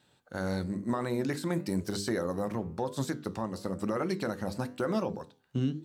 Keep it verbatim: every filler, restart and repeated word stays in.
Eh, man är liksom inte intresserad av en robot som sitter på andra sidan, för då hade jag lika gärna kunnat snacka med en robot. Mm.